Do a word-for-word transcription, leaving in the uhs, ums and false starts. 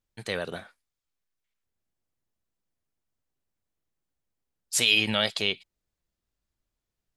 De verdad. Sí, no es que